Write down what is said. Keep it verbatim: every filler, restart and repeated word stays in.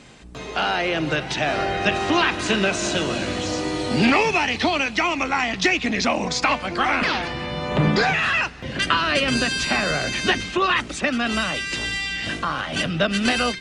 I am the terror that flaps in the sewers. Nobody cornered Jambalaya Jake in his old stomping ground. I am the terror that flaps in the night. I am the metal